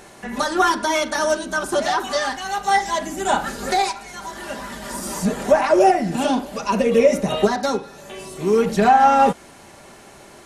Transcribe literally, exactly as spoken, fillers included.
والواطة يتاولي تبصوت أفضل وعوي هذا إذا يستهل واتو وجاك